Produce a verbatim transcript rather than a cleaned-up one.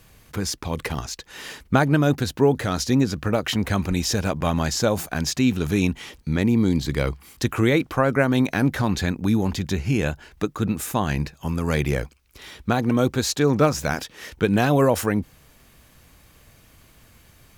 Opus podcast. Magnum Opus Broadcasting is a production company set up by myself and Steve Levine many moons ago to create programming and content we wanted to hear but couldn't find on the radio. Magnum Opus still does that, but now we're offering